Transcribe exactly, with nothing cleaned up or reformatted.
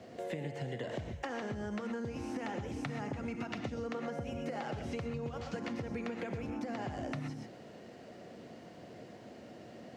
Finna turn it up. I'm Mona Lisa, Lisa, got me papi chulo, mamacita, fixing you up like I'm serving margaritas.